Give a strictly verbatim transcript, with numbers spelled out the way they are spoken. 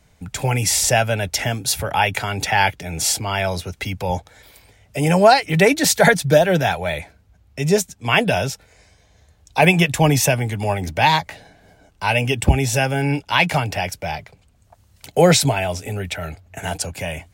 twenty-seven attempts for eye contact and smiles with people. And you know what? Your day just starts better that way. It just, mine does. I didn't get twenty-seven good mornings back. I didn't get twenty-seven eye contacts back or smiles in return, and that's okay.